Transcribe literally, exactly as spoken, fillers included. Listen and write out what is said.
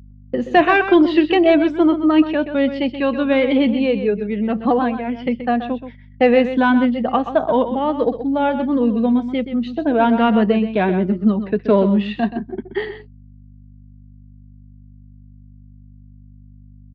Seher konuşurken Ebru Sanatı'ndan kağıt böyle çekiyordu ve hediye ediyordu birine falan. Gerçekten çok heveslendiriciydi. Aslında o, bazı okullarda bunun uygulaması yapılmıştı da ben galiba denk gelmedim. Buna o kötü olmuş.